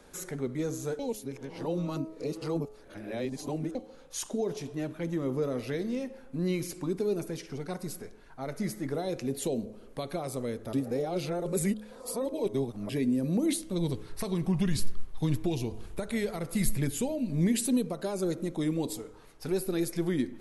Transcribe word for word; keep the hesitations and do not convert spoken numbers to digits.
скорчить необходимое выражение, не испытывая настоящих чувств, как артисты. Артист играет лицом, показывает там, движение мышц, какой-нибудь культурист, какую-нибудь позу, так и артист лицом, мышцами показывает некую эмоцию. Соответственно, если вы